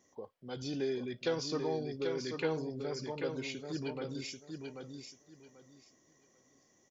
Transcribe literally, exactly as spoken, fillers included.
quoi. Il m'a dit les, les quinze secondes, les, les quinze ou vingt secondes de chute libre, il m'a dit, chute libre, il m'a dit,